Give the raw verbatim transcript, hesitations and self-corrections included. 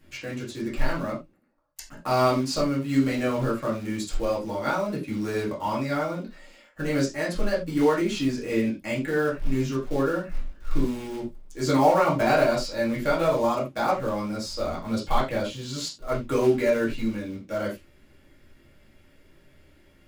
stranger to the camera. Um, some of you may know her from News twelve Long Island if you live on the island. Her name is Antoinette Biordi. She's an anchor news reporter who is an all-around badass, and we found out a lot about her on this uh, on this podcast. She's just a go-getter human that I've